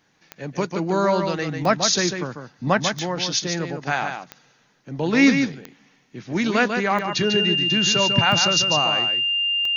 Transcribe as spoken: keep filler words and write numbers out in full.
and put the world on a much safer, much more sustainable path. And believe me, if we let the opportunity to do so pass us by,